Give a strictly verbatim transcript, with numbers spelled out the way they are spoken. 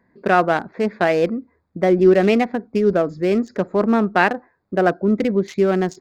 Prova fefaent del lliurament efectiu dels béns que formen part de la contribució en espècie.